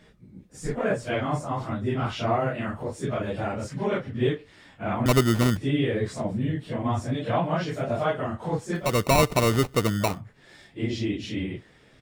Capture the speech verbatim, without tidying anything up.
C'est quoi la différence entre un démarcheur et un courtier hypothécaire? Parce que pour le public, euh, on a des invités euh, qui sont venus, qui ont mentionné que oh, moi, j'ai fait affaire avec un courtier hypothécaire qui existe pour une banque. Et j'ai, j'ai